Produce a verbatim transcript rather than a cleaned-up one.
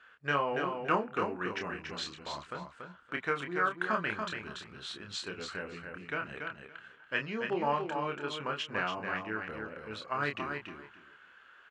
No, no don't go rejoin Missus Boffin, because we are coming to business instead of having begun it. And you belong to it as much now, my dear Bill, as I do.